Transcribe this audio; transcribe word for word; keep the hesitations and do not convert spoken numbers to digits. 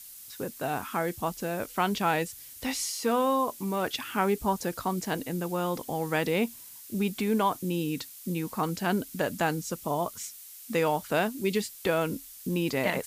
with the Harry Potter franchise. There's so much Harry Potter content in the world already. We do not need new content that then supports the author. We just don't need it. Yeah.